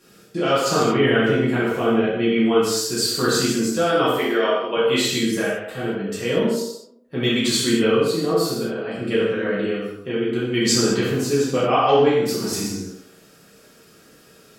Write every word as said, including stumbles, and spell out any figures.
I was telling Amir, I think it'd be kind of fun that maybe once this first season's done, I'll figure out what issues that kind of entails and maybe just read those, you know, so that I can get a better idea of maybe some of the differences. But I'll, I'll wait until the season.